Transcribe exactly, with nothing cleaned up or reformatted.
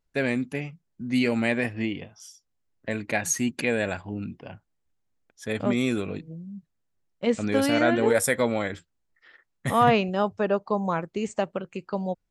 Evidentemente, Diomedes Díaz, el cacique de la Junta. Ese es Ok. mi ídolo. ¿Es Cuando tu yo sea grande voy ídolo? a ser como él. Ay, no, pero como artista, porque como